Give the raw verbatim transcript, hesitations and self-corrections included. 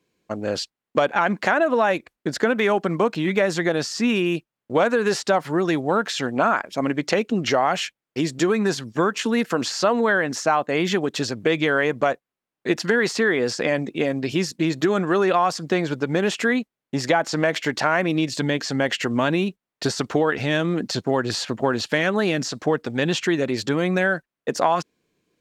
on this. But I'm kind of like, it's going to be open book. You guys are going to see whether this stuff really works or not. So I'm going to be taking Josh. He's doing this virtually from somewhere in South Asia, which is a big area, but it's very serious. And and he's he's doing really awesome things with the ministry. He's got some extra time. He needs to make some extra money to support him, to support his support his family, and support the ministry that he's doing there. It's awesome.